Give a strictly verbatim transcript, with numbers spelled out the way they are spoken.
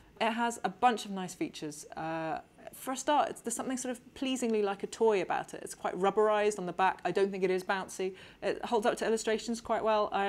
It has a bunch of nice features. Uh, for a start, it's, there's something sort of pleasingly like a toy about it. It's quite rubberized on the back. I don't think it is bouncy. It holds up to illustrations quite well. I